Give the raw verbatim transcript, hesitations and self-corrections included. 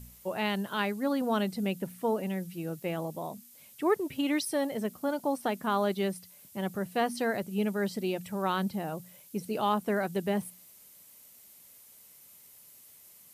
and I really wanted to make the full interview available. Jordan Peterson is a clinical psychologist and a professor at the University of Toronto. He's the author of the best